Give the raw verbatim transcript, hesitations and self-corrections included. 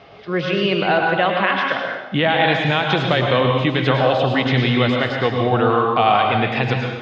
regime of Fidel Castro. Yeah, and it's not just by boat. Cubans are also reaching the U S Mexico border uh, in the tens of